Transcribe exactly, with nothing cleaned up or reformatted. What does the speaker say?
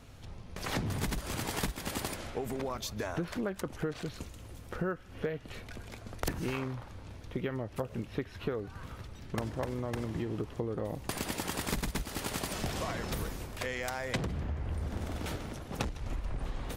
Overwatch down. This is like the perfect, perfect game to get my fucking six kills, but I'm probably not gonna be able to pull it off. Fire break. A I.